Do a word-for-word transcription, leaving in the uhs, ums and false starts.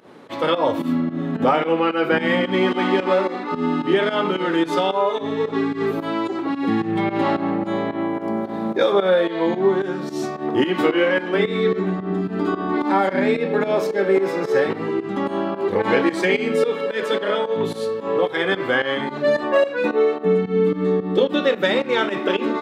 Straf, waarom aan de wijn in leven, weer aan de is al. Ja, wij moest in voor het leven een rijblas geweest zijn. Toch werd die sehnsucht niet zo groot, nog in een wijn. Tot u de wijn ja niet drinkt.